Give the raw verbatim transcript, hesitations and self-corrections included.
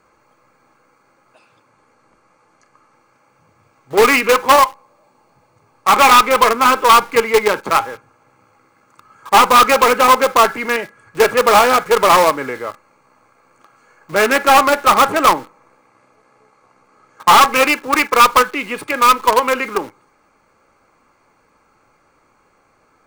बोली देखो अगर आगे बढ़ना है तो आपके लिए ये अच्छा है, आप आगे बढ़ जाओगे पार्टी में, जैसे बढ़ाया फिर बढ़ावा मिलेगा। मैंने कहा मैं कहां से लाऊं? आप मेरी पूरी प्रॉपर्टी जिसके नाम कहो मैं लिख लूं।